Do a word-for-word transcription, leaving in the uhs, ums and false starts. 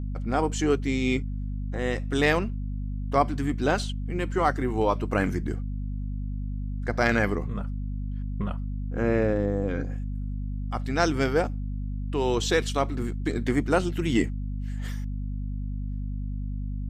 Από την άποψη ότι ε, πλέον το Apple τι βι Plus είναι πιο ακριβό από το Prime Video. Κατά ένα ευρώ. Να. Να. Ε, απ' την άλλη βέβαια το search στο Apple τι βι Plus λειτουργεί.